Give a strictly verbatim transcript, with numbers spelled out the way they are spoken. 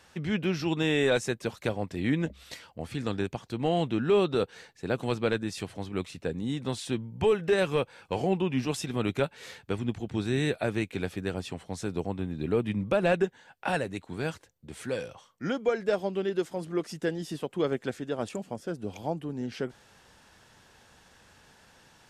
Début de journée à sept heures quarante et une, on file dans le département de l'Aude. C'est là qu'on va se balader sur France Bleu Occitanie. Dans ce bol d'air rando du jour, Sylvain Leca, ben vous nous proposez avec la Fédération Française de Randonnée de l'Aude une balade à la découverte de fleurs. Le bol d'air randonnée de France Bleu Occitanie, c'est surtout avec la Fédération Française de Randonnée. Chaque